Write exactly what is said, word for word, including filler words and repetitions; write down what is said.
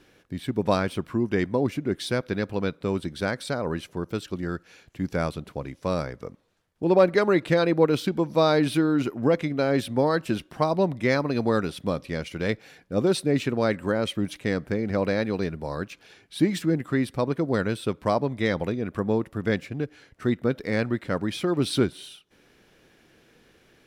The supervisor approved a motion to accept and implement those exact salaries for fiscal year two thousand twenty-five. Well, the Montgomery County Board of Supervisors recognized March as Problem Gambling Awareness Month yesterday. Now, this nationwide grassroots campaign held annually in March seeks to increase public awareness of problem gambling and promote prevention, treatment, and recovery services.